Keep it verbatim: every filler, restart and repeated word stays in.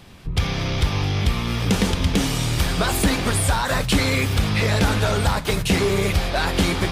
My secret side I keep, hid under lock and key. I keep it